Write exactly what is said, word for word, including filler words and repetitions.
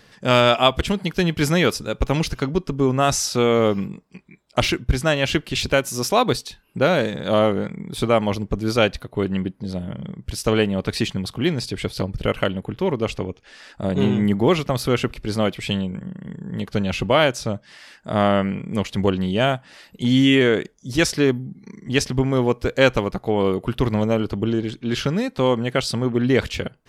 А почему-то никто не признается, да? Потому что как будто бы у нас ошиб... признание ошибки считается за слабость, да, а сюда можно подвязать какое-нибудь, не знаю, представление о токсичной маскулинности, вообще в целом патриархальную культуру, да, что вот mm. не, не гоже там свои ошибки признавать, вообще не, никто не ошибается, а, ну уж тем более не я. И если, если бы мы вот этого такого культурного налета были лишены, то, мне кажется, мы бы легче